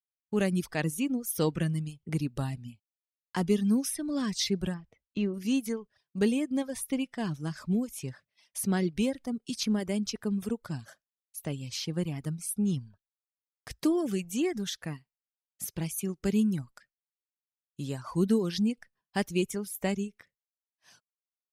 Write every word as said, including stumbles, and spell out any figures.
уронив корзину с собранными грибами. Обернулся младший брат и увидел бледного старика в лохмотьях с мольбертом и чемоданчиком в руках, стоящего рядом с ним. «Кто вы, дедушка?» — спросил паренек. «Я художник», — ответил старик.